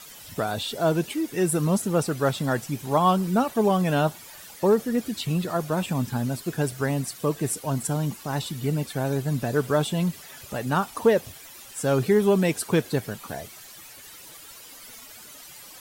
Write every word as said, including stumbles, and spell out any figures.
Brush. Uh, the truth is that most of us are brushing our teeth wrong, not for long enough, or we forget to change our brush on time. That's because brands focus on selling flashy gimmicks rather than better brushing, but not Quip. So here's what makes Quip different, Craig.